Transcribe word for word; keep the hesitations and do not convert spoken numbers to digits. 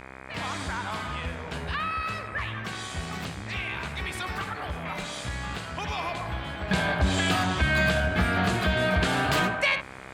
Comes out on you. All right. Yeah, give me some rock and roll. Hubba, hubba.